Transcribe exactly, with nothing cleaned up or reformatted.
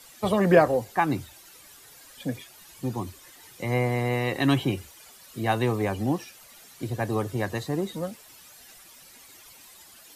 Στον Ολυμπιακό. Κανείς. Συνέχισε. Λοιπόν, ε, ενοχή για δύο βιασμούς. Είχε κατηγορηθεί για τέσσερις. Ναι.